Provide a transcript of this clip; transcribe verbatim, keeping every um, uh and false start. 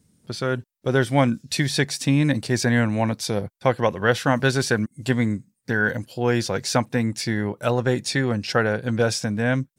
episode. But there's one, two sixteen, in case anyone wanted to talk about the restaurant business and giving their employees like something to elevate to and try to invest in them.